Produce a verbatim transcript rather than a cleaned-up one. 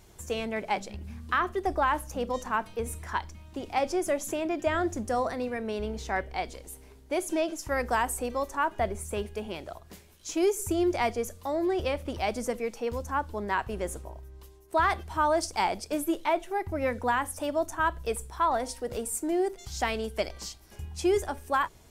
Standard edging. After the glass tabletop is cut, the edges are sanded down to dull any remaining sharp edges. This makes for a glass tabletop that is safe to handle. Choose seamed edges only if the edges of your tabletop will not be visible. Flat polished edge is the edgework where your glass tabletop is polished with a smooth, shiny finish. Choose a flat